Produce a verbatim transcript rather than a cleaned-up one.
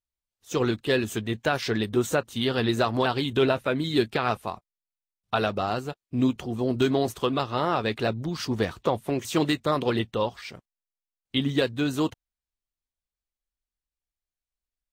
sur lequel se détachent les deux satyres et les armoiries de la famille Carafa. À la base, nous trouvons deux monstres marins avec la bouche ouverte en fonction d'éteindre les torches. Il y a deux autres